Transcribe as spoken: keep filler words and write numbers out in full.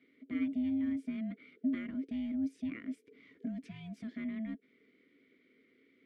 بعد لازم بر عهده روسیه است. روتین سخنان